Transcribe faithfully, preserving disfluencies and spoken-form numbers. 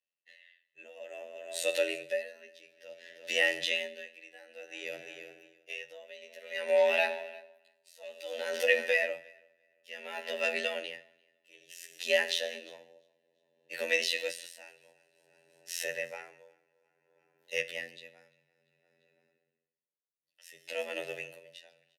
Loro, sotto l'impero d'Egitto, piangendo e gridando a Dio. E dove li troviamo ora? Sotto un altro impero, chiamato Babilonia, che li schiaccia di nuovo. E come dice questo salmo, sedevamo e piangevamo. Si trovano dove incominciare.